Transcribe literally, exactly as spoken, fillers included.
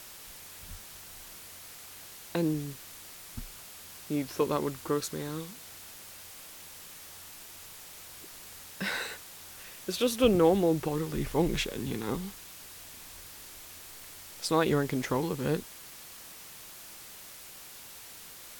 And you thought that would gross me out? It's just a normal bodily function, you know? It's not like you're in control of it.